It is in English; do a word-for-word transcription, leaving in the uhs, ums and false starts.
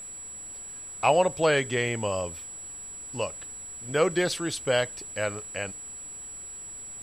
I want to play a game of, look, no disrespect, and and